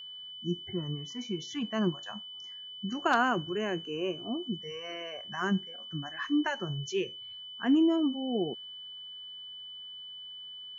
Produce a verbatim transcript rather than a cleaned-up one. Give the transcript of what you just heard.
이 표현을 쓰실 수 있다는 거죠. 누가 무례하게 어? 내, 나한테 어떤 말을 한다든지 아니면 뭐